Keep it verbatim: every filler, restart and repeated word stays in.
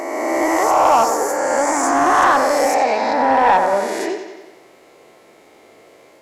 In this process, the small arteries collect in the alveoli